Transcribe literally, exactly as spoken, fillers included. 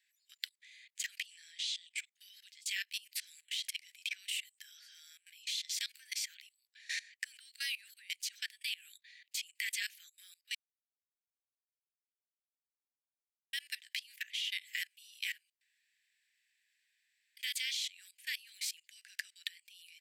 奖品呢是主播或者嘉宾从世界各地挑选的和美食相关的小礼物。更多关于会员计划的内容，请大家访问 Member 的拼法是 M E M。大家使用泛用型播客客户端订阅。